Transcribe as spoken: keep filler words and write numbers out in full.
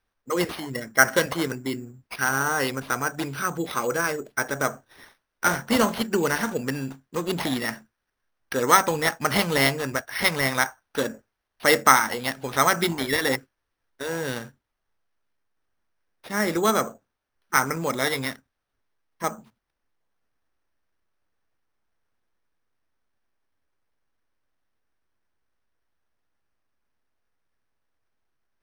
นกอินทรีเนี่ยการเคลื่อนที่มันบินใช่มันสามารถบินข้ามภูเขาได้อาจจะแบบอ่ะพี่ลองคิดดูนะถ้าผมเป็นนกอินทรีเนี่ยเกิดว่าตรงเนี้ยมันแห้งแล้งเกินไปแห้งแล้งละเกิดไฟป่าอย่างเงี้ยผมสามารถบินหนีได้เลยเออใช่หรือว่าแบบอ่านมันหมดแล้วอย่างเงี้ยครับ